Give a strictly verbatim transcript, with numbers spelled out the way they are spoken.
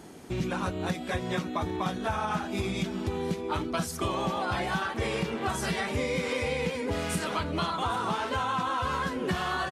Lahat ay kanyang pagpalain. Ang Pasko ay ating pasayahin sa pagmamahal.